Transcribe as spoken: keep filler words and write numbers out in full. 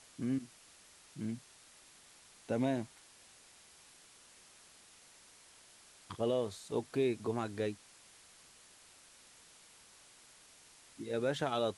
مم. مم. تمام. خلاص اوكي، الجمعة الجاية. يا باشا على